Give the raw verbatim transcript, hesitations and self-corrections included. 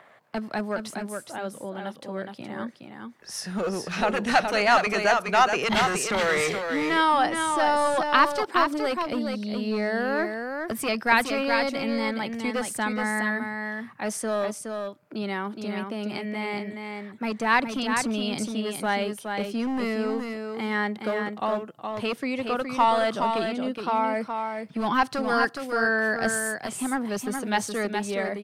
I've, I've worked I've, I've worked since I was old enough to work, you know. you know. So how did that play out? Because that's not the end of the story. No, so after probably like a year, let's see, I graduated and then like through the summer, I was still, I was still, you know, doing my thing. And then my dad came to me and he was like, if you move and go, I'll pay for you to go to college. I'll get you a new car. You won't have to work for, I can't remember if it was the semester or the year.